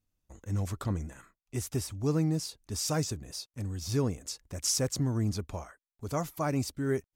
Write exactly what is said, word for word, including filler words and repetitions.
in overcoming them. It's this willingness, decisiveness, and resilience that sets Marines apart. With our fighting spirit,